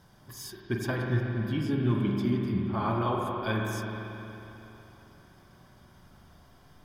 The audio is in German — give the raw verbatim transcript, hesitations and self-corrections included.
bezeichneten diese Novität im Paarlauf als